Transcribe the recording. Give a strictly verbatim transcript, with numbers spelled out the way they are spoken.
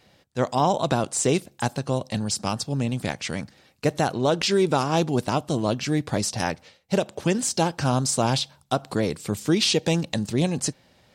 They're all about safe, ethical, and responsible manufacturing. Get that luxury vibe without the luxury price tag. Hit up quince.com slash upgrade for free shipping and three sixty.